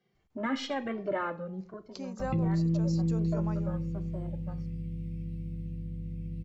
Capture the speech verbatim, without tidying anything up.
Nasce a Belgrado, nipote di un Chiesa patriarca della Chiesa ortodossa serba.